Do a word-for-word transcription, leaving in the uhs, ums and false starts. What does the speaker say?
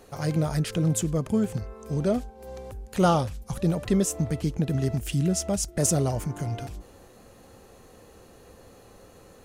eigene Einstellung zu überprüfen, oder? Klar, auch den Optimisten begegnet im Leben vieles, was besser laufen könnte.